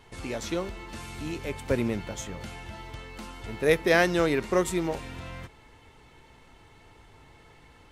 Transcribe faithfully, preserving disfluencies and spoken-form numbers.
investigación y experimentación. Entre este año y el próximo